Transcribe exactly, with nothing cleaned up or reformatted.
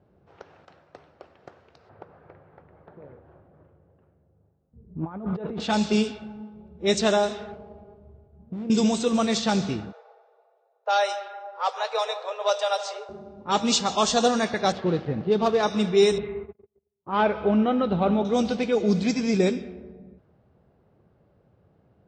মানব জাতির শান্তি, এছাড়া হিন্দু মুসলমানের শান্তি। তাই আপনাকে অনেক ধন্যবাদ জানাচ্ছি। আপনি অসাধারণ একটা কাজ করেছেন। যেভাবে আপনি বেদ আর অন্যান্য ধর্মগ্রন্থ থেকে উদ্ধৃতি দিলেন,